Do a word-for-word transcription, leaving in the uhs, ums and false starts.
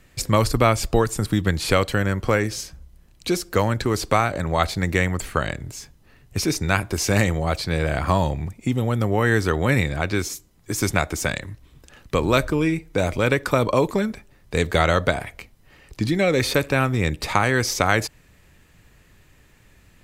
Most about sports since we've been sheltering in place? Just going to a spot and watching a game with friends. It's just not the same watching it at home. Even when the Warriors are winning, I just, it's just not the same. But luckily, the Athletic Club Oakland, they've got our back. Did you know they shut down the entire side